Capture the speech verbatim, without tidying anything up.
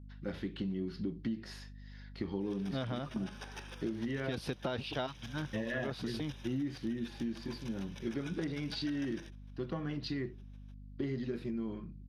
da fake news do Pix que rolou no uhum. Eu via... Que você tá chato, né? É, um negócio assim? Isso, isso, isso, isso mesmo. Eu via muita gente totalmente perdida assim no,